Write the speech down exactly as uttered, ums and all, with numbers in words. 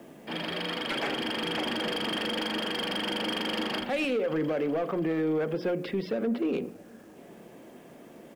Hey everybody, welcome to episode two seventeen.